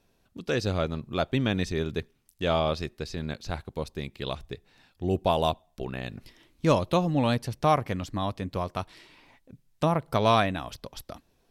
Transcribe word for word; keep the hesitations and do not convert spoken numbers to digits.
Mutta ei se haitannut, läpi meni silti, ja sitten sinne sähköpostiin kilahti lupalappunen. Joo, tuohon mulla on itse asiassa tarkennus, mä otin tuolta tarkka lainaus tuosta.